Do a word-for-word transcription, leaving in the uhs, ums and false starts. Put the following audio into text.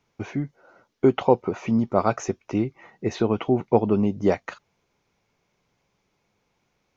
refus, Eutrope finit par accepter et se retrouve ordonné diacre.